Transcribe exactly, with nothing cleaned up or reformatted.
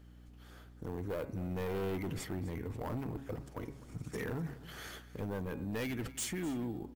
Then we've got negative three, negative one, and we've got a point there. And then at negative two,